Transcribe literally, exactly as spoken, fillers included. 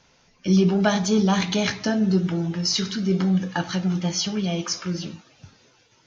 Les bombardiers larguèrent tonnes de bombes, surtout des bombes à fragmentation et à explosion.